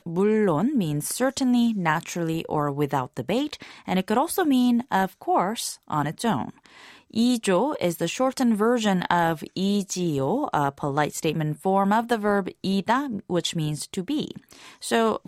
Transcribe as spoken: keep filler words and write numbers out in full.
물론 means certainly, naturally, or without debate, and it could also mean of course on its own. 이조 is the shortened version of 이지요, a polite statement form of the verb 이다, which means to be. So